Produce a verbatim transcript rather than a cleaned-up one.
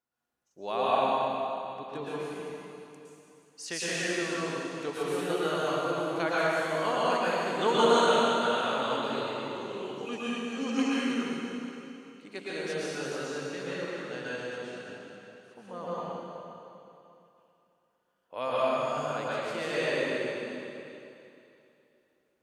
O alvo do teu filho. Seja o teu filho, não, não, não, não, não, não. O que a criança está fazendo primeiro? Fumar. Ó, o que é?